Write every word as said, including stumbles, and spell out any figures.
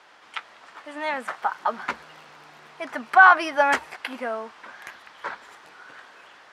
His name is Bob. It's Bobby the mosquito.